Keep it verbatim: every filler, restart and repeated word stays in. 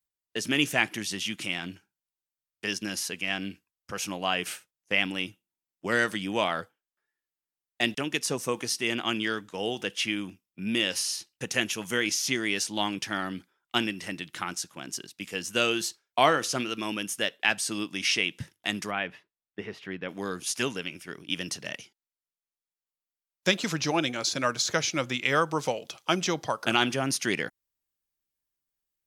as many factors as you can, business, again, personal life, family, wherever you are, and don't get so focused in on your goal that you miss potential very serious long-term unintended consequences, because those are some of the moments that absolutely shape and drive the history that we're still living through even today. Thank you for joining us in our discussion of the Arab Revolt. I'm Joe Parker. And I'm John Streeter.